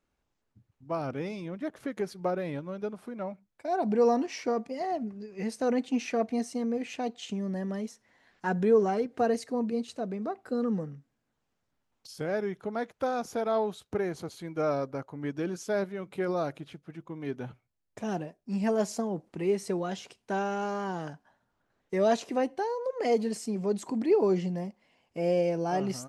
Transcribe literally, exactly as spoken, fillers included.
Bahrein? Onde é que fica esse Bahrein? Eu não- ainda não fui, não. Cara, abriu lá no shopping. É, restaurante em shopping assim é meio chatinho, né? Mas abriu lá e parece que o ambiente tá bem bacana, mano. Sério? E como é que tá, será os preços, assim, da, da comida? Eles servem o que lá? Que tipo de comida? Cara, em relação ao preço, eu acho que tá. Eu acho que vai estar no médio, assim. Vou descobrir hoje, né? É, lá eles